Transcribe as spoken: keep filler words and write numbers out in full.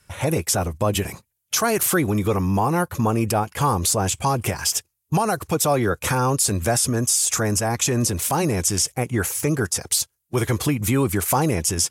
headaches out of budgeting. Try it free when you go to monarchmoney.com slash podcast. Monarch puts all your accounts, investments, transactions, and finances at your fingertips. With a complete view of your finances,